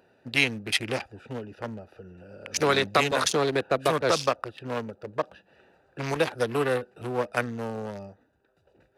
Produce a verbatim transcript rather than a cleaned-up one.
دين باش يلاحظوا شنو اللي ثم في شنو اللي يطبق شنو اللي ما يطبقش شنو يطبق شنو ما يطبقش. الملاحظة الأولى هو أنه